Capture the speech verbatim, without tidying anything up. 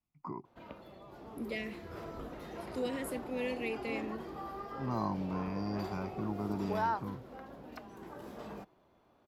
Co- Ya. Tú vas a ser primero el rey, te vemos. No, hombre, sabes que nunca te lo he Wow. hecho.